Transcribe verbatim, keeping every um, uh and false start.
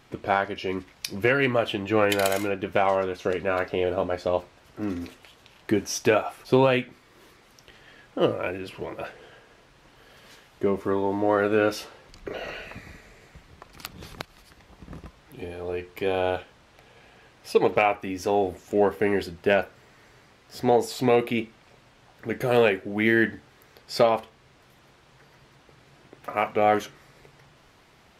the packaging. Very much enjoying that. I'm going to devour this right now. I can't even help myself. Mm, good stuff. So like, oh, I just want to go for a little more of this. Yeah, like, uh, something about these old Four Fingers of Death. It smells smoky, but kind of like weird, soft hot dogs.